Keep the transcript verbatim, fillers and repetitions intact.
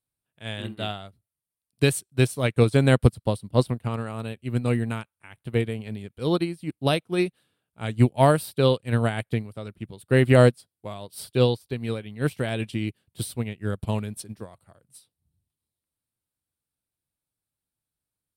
And mm-hmm. uh, this this like goes in there, puts a plus one plus one counter on it. Even though you're not activating any abilities, you likely uh, you are still interacting with other people's graveyards while still stimulating your strategy to swing at your opponents and draw cards.